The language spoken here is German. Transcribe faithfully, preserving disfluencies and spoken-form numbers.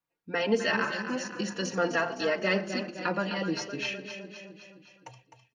Meines Erachtens ist das Mandat ehrgeizig, aber realistisch.